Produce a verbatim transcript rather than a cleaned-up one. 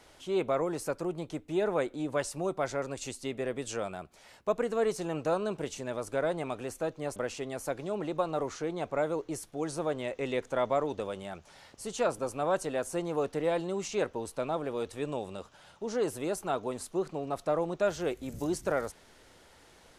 Ей боролись сотрудники первой и восьмой пожарных частей Биробиджана. По предварительным данным, причиной возгорания могли стать необращение с огнем, либо нарушение правил использования электрооборудования. Сейчас дознаватели оценивают реальный ущерб и устанавливают виновных. Уже известно, огонь вспыхнул на втором этаже и быстро